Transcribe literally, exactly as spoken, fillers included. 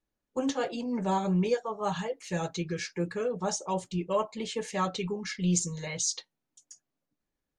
Unter ihnen waren mehrere halbfertige Stücke, was auf die örtliche Fertigung schließen lässt.